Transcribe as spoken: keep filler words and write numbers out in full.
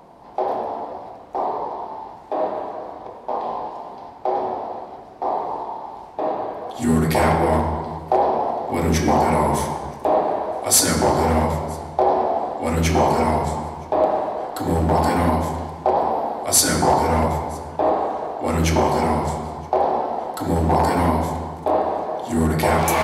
You're on the catwalk, why don't you walk it off? I said walk it off, why don't you walk it off? Come on, walk it off. I said walk it off, why don't you walk it off? Come on, walk it off. You're on the catwalk.